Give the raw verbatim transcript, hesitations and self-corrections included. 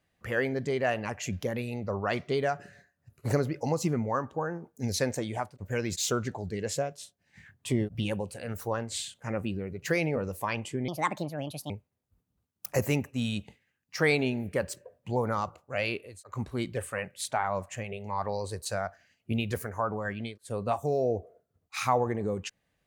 Pairing the data and actually getting the right data becomes almost even more important in the sense that you have to prepare these surgical data sets to be able to influence kind of either the training or the fine tuning. So that becomes really interesting. I think the training gets blown up, right? It's a complete different style of training models. It's a, you need different hardware. You need, so the whole, how we're going to go